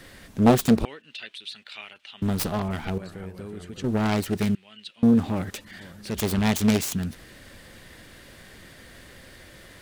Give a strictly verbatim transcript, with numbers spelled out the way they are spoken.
The most important types of Sankara Dhammas are, however, those which arise within one's own heart, such as imagination and